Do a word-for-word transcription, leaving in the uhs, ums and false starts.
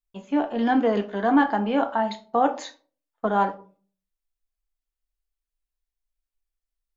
el nombre del programa cambió a Sports for All.